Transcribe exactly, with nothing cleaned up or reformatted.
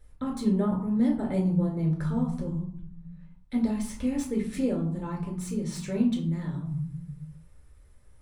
I do not remember anyone named Cawthorn, and I scarcely feel that I can see a stranger now.